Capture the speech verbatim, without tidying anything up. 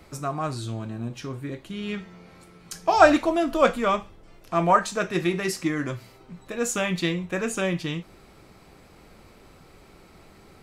da Amazônia, né? Deixa eu ver aqui. Ó, oh, ele comentou aqui, ó. A morte da T V e da esquerda. Interessante, hein? Interessante, hein?